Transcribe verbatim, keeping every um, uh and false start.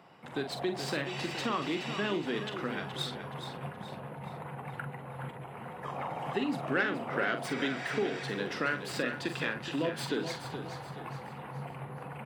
that's been set to target velvet crabs. These brown crabs have been caught in a trap set to catch lobsters.